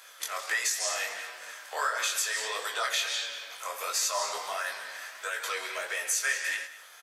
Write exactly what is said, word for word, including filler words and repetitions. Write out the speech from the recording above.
a bass line, or I should say, well, a reduction of a song of mine that I play with my band Sveti.